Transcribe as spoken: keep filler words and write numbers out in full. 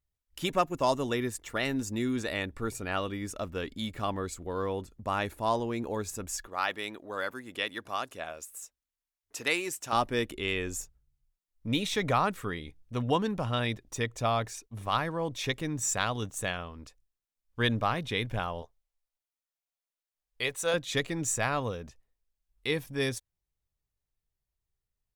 Keep up with all the latest trends, news, and personalities of the e-commerce world by following or subscribing wherever you get your podcasts. Today's topic is Nisha Godfrey, the woman behind TikTok's viral chicken salad sound. Written by Jade Powell. It's a chicken salad. If this